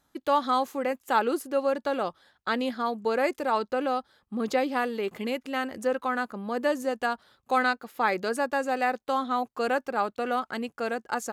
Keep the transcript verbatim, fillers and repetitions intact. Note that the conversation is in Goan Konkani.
तो हांव फुडें चालूच दवरतलों आनी हांव बरयत रावतलों म्हज्या ह्या लेखणेंतल्यान जर कोणाक मदत जाता कोणाक फायदो जाता जाल्यार तो हांव करत रावतलों आनी करत आसां